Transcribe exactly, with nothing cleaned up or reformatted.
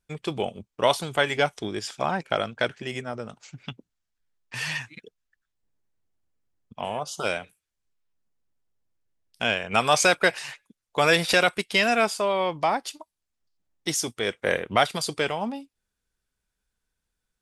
Muito bom. O próximo vai ligar tudo. Aí você fala, ai, cara, eu não quero que ligue nada, não. Nossa, é. É, na nossa época, quando a gente era pequeno, era só Batman e Super, é, Batman Super-Homem